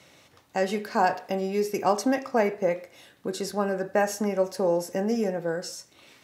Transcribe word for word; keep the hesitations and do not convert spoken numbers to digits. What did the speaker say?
as you cut, and you use the Ultimate Clay Pick, which is one of the best needle tools in the universe,